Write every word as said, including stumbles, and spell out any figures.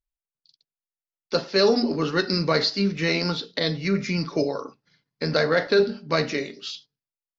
The film was written by Steve James and Eugene Corr, and directed by James.